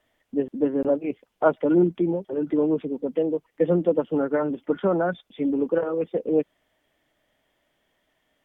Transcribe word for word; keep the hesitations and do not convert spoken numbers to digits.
desde, desde David hasta el último, el último músico que tengo, que son todas unas grandes personas, se involucraron en ese, en ese